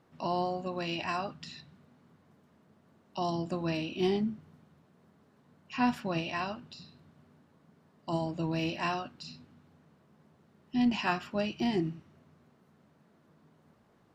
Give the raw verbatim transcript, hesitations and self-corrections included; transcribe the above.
all the way out, all the way in, halfway out, all the way out, and halfway in.